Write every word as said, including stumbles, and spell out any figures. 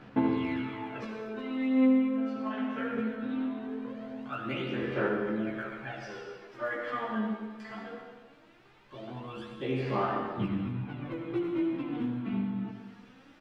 A major third has a very common kind of balloon bass line.